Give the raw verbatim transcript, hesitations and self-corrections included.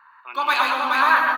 ก็ไปเอาลงมา